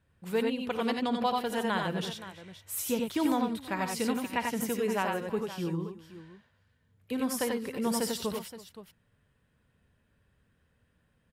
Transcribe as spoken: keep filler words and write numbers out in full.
O Governo e o Parlamento não podem fazer nada, mas se aquilo não me tocar, se eu não ficar sensibilizada com aquilo, eu não sei, eu não sei se estou a